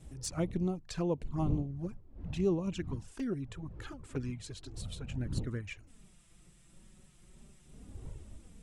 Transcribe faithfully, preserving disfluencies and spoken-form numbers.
It's, I could not tell upon what geological theory to account for the existence of such an excavation.